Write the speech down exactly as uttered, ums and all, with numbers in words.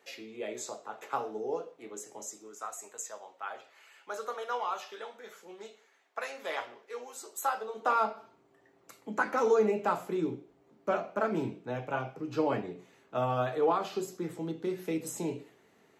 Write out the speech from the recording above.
E aí só tá calor e você conseguir usar, sinta-se à vontade. Mas eu também não acho que ele é um perfume para inverno. Eu uso, sabe, não tá, não tá calor e nem tá frio pra, pra mim, né, pra, pro Johnny. Uh, eu acho esse perfume perfeito, assim,